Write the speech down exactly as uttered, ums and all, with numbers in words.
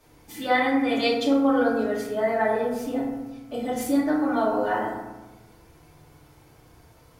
Licenciada en Derecho por la Universidad de Valencia, ejerciendo como abogada.